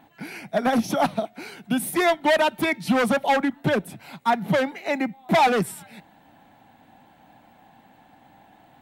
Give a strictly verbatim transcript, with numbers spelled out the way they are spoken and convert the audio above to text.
Elisha, the same God that takes Joseph out of the pit and put him in the palace